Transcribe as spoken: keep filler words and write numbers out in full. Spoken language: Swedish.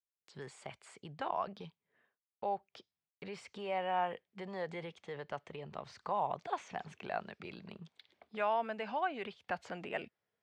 vi sätts idag. Och riskerar det nya direktivet att rent av skada svensk lönebildning? Ja, men det har ju riktats en del